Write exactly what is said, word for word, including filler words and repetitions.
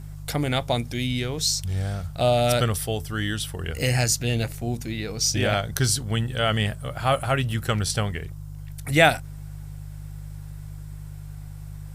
coming up on three years. Yeah, uh, it's been a full three years for you. It has been a full three years. Yeah, because yeah, when I mean, how how did you come to Stonegate? Yeah.